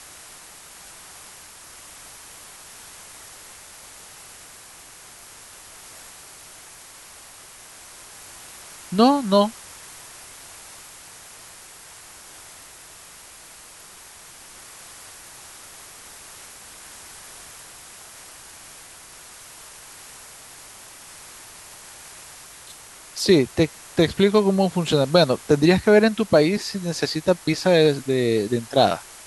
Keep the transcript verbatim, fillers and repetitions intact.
No, no. Sí, te, te explico cómo funciona. Bueno, tendrías que ver en tu país si necesitas visa de, de- de entrada.